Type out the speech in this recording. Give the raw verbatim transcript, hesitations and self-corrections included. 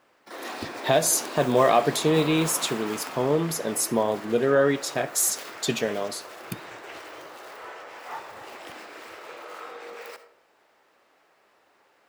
Hess had more opportunities to release poems and small literary texts to journals.